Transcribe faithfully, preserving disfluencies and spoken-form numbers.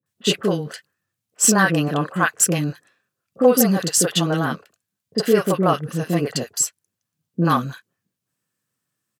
She pulled, snagging it on cracked skin, causing her to switch on the lamp, to feel for blood with her fingertips. None.